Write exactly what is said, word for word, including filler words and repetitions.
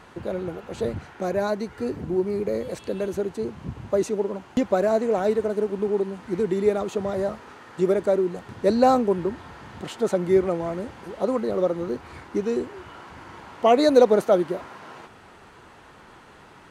കൊടുക്കാനുള്ളത്. പക്ഷേ പരാതിക്ക് ഭൂമിയുടെ എക്സ്റ്റൻഡ് അനുസരിച്ച് പൈസ കൊടുക്കണം. ഈ പരാതികൾ ആയിരക്കണക്കിന് കുന്നുകൂടുന്നു. ഇത് ഡീൽ ചെയ്യാൻ ആവശ്യമായ ജീവനക്കാരും ഇല്ല. എല്ലാം കൊണ്ടും പ്രശ്ന സങ്കീർണമാണ്. അതുകൊണ്ട് ഞങ്ങൾ പറഞ്ഞത് ഇത് പഴയ നില പുനഃസ്ഥാപിക്കുക.